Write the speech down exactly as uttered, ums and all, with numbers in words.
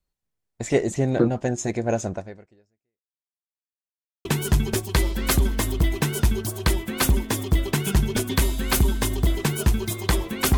Es que, es que no, Pues, no pensé que fuera Santa Fe porque yo sé